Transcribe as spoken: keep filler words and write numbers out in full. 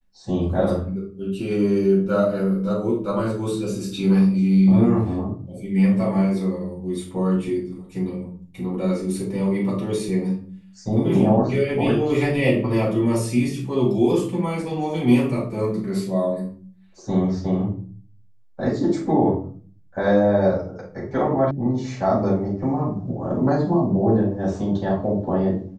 Sim, cara. Porque dá, é, dá, go- dá mais gosto de assistir, né? E Uhum. movimenta mais o, o esporte aqui no, aqui no Brasil. Você tem alguém para torcer, né? Sim, Hoje é em um dia é meio esporte. genérico, né? A turma assiste por gosto, mas não movimenta tanto o pessoal, né? Sim, sim. É que, tipo, é, é aquela mais nichada, meio que uma, bo- é mais uma bolha, né? Assim, quem acompanha.